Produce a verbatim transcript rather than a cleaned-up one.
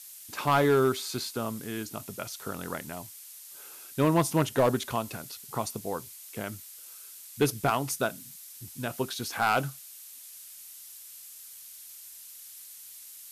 entire system is not the best currently right now. No one wants too much garbage content across the board, okay? This bounce that Netflix just had,